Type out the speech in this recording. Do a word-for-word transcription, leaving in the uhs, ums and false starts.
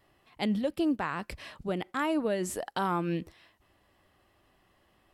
And looking back, when I was um,